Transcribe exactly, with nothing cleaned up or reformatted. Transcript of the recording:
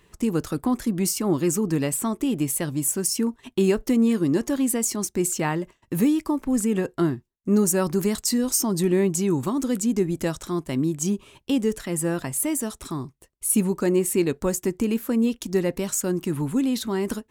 votre contribution au réseau de la santé et des services sociaux et obtenir une autorisation spéciale, veuillez composer le un. Nos heures d'ouverture sont du lundi au vendredi de huit heures trente à midi et de treize heures à seize heures trente. Si vous connaissez le poste téléphonique de la personne que vous voulez joindre,